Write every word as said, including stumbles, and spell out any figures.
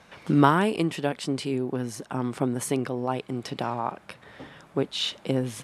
My introduction to you was um, from the single Light into Dark, which is